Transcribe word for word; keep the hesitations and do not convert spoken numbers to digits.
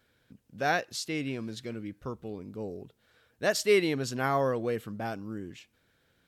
That stadium is going to be purple and gold. That stadium is an hour away from Baton Rouge.